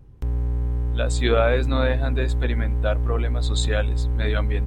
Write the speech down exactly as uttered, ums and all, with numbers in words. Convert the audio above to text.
Las ciudades no dejan de experimentar problemas sociales, medioambientales